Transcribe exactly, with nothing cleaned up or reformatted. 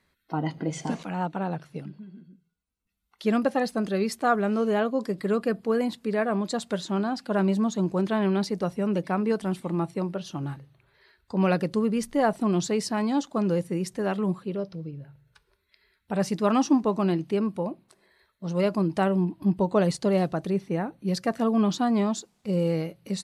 para expresar. Preparada para la acción. Quiero empezar esta entrevista hablando de algo que creo que puede inspirar a muchas personas que ahora mismo se encuentran en una situación de cambio o transformación personal, como la que tú viviste hace unos seis años cuando decidiste darle un giro a tu vida. Para situarnos un poco en el tiempo, os voy a contar un, un poco la historia de Patricia, y es que hace algunos años eh,